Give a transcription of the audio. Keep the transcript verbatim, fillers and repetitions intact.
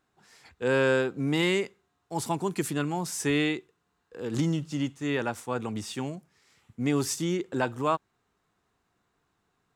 Euh, mais on se rend compte que finalement, c'est l'inutilité à la fois de l'ambition, mais aussi la gloire.